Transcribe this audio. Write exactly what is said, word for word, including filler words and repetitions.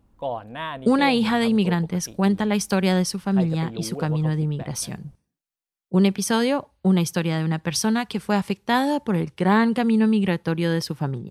Una hija de inmigrantes cuenta la historia de su familia y su camino de inmigración. Un episodio, una historia de una persona que fue afectada por el gran camino migratorio de su familia.